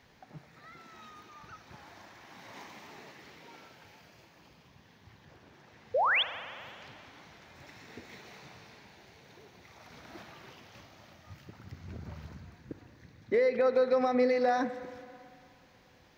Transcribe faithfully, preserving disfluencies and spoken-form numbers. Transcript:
Yay, go, go, go, Mami Lila.